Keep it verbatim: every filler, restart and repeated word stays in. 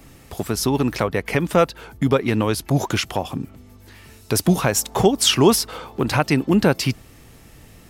Professorin Claudia Kempfert über ihr neues Buch gesprochen. Das Buch heißt Kurzschluss und hat den Untertitel